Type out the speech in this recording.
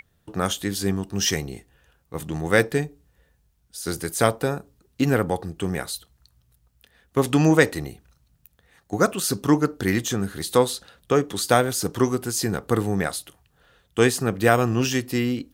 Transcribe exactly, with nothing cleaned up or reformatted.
от нашите взаимоотношения в домовете, с децата и на работното място. В домовете ни. Когато съпругът прилича на Христос, той поставя съпругата си на първо място. Той снабдява нуждите й